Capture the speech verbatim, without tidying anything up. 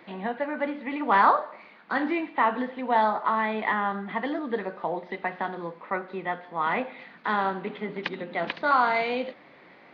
I hope everybody's really well. I'm doing fabulously well. I um, have a little bit of a cold, so if I sound a little croaky, that's why. Um, because if you look outside,